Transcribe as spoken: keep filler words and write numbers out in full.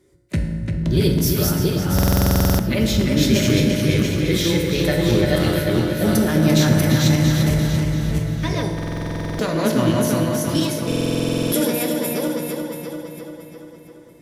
Menschen, Bischof Peter Kohlberg und Anja Schneider. Hallo. Donner, Donner, Donner.